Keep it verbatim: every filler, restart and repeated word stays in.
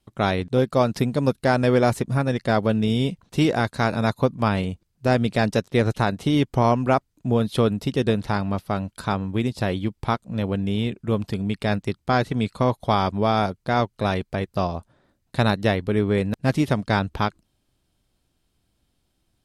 ไกลโดยก่อนถึงกำหนดการในเวลา สิบห้านาฬิกา วันนี้ที่อาคารอนาคตใหม่ได้มีการจัดเตรียมสถานที่พร้อมรับมวลชนที่จะเดินทางมาฟังคำวินิจฉัยยุบพรรคในวันนี้รวมถึงมีการติดป้ายที่มีข้อความว่าก้าวไกลไปต่อขนาดใหญ่บริเวณหน้าที่ทำการพรรค